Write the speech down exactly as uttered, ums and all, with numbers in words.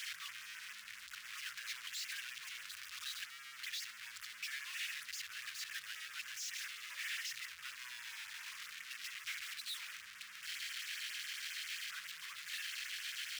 dire, d'agents de sécurité un peu partout, que c'est inattendu, mais c'est vrai que cette période-là, c'était, c'était vraiment l'une des plus